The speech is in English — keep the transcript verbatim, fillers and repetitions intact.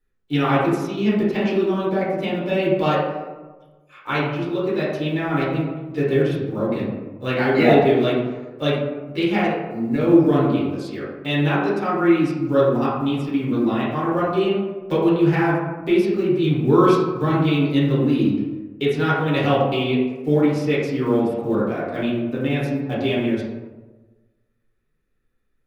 You know, I could see him potentially going back to Tampa Bay, but I just look at that team now, and I think that they're just broken. Like, I really Yeah. do. Like like, they had no run game this year, and not that Tom Brady's rel needs to be reliant on a run game, but when you have basically the worst run game in the league, it's not going to help a forty-six-year-old quarterback. I mean, the man's a damn near